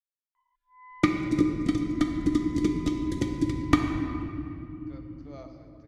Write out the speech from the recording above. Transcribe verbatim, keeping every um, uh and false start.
Какаха ты.